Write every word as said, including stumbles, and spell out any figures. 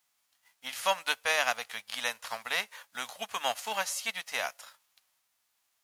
Il forme de pair avec Guylaine Tremblay le Groupement forestier du théâtre.